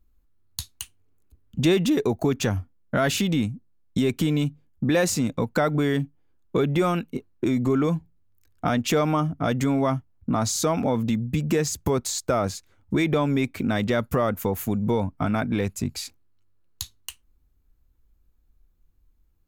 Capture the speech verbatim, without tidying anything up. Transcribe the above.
J J Okocha, Rashidi Yekini, Blessing Okagbere, Odion Igolo, and Chioma Ajunwa na some of the biggest sports stars wey don make Naija proud for football and athletics.